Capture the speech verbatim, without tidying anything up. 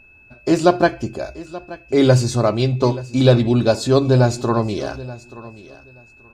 es la práctica, el asesoramiento y la divulgación de la astronomía.